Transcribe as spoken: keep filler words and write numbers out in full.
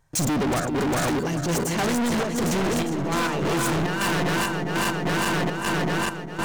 to do the work. Like just telling you what to do and why is not, not, not, not, not, not, not